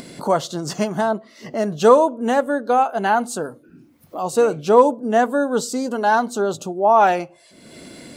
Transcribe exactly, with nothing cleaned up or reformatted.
questions, amen? And Job never got an answer. I'll say that Job never received an answer as to why